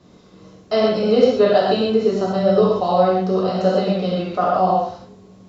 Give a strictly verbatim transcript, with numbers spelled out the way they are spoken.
and in this period I think this is something to look forward to and something we can be proud of